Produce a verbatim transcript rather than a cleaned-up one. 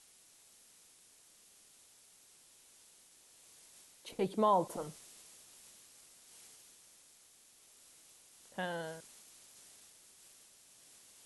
Çekme altın. He.